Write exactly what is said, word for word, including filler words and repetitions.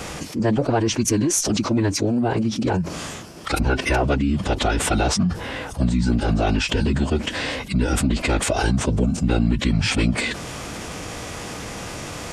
Der Lucke war der Spezialist und die Kombination war eigentlich ideal. Dann hat er aber die Partei verlassen und sie sind an seine Stelle gerückt, in der Öffentlichkeit vor allem verbunden dann mit dem Schwenk